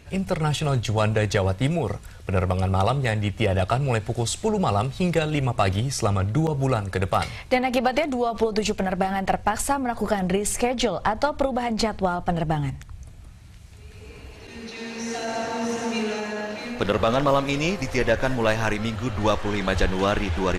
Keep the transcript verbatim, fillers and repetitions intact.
Internasional Juanda Jawa Timur. Penerbangan malam yang ditiadakan mulai pukul sepuluh malam hingga lima pagi selama dua bulan ke depan. Dan akibatnya dua puluh tujuh penerbangan terpaksa melakukan reschedule atau perubahan jadwal penerbangan. Penerbangan malam ini ditiadakan mulai hari Minggu dua puluh lima Januari dua ribu dua puluh